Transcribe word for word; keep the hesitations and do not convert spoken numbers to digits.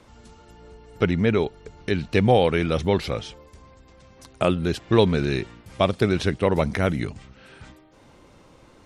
primero, el temor en las bolsas al desplome de parte del sector bancario,